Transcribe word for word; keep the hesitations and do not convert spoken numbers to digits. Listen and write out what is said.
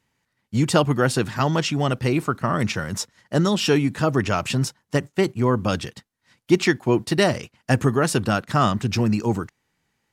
You tell Progressive how much you want to pay for car insurance, and they'll show you coverage options that fit your budget. Get your quote today at Progressive dot com to join the over